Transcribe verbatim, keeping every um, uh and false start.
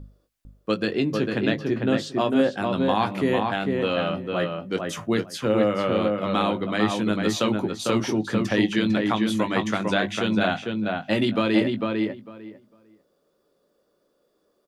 But the interconnectedness of it, and the market, and the, like the Twitter amalgamation, and the so social contagion that comes from a transaction that anybody, anybody